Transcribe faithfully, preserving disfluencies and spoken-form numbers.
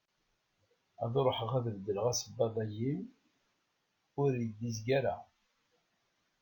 Ad ruḥeɣ ad beddleɣ asebbaḍ-agi ur idiẓeg ara.